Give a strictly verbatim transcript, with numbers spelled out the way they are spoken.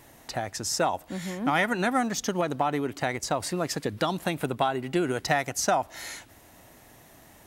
attacks itself. Mm-hmm. Now, I ever, never understood why the body would attack itself. It seemed like such a dumb thing for the body to do, to attack itself.